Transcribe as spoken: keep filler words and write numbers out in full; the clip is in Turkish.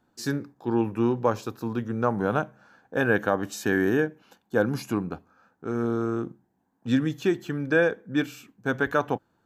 Endeksin kurulduğu, başlatıldığı günden bu yana en rekabetçi seviyeye gelmiş durumda. Ee, yirmi iki Ekim'de bir P P K toplantısı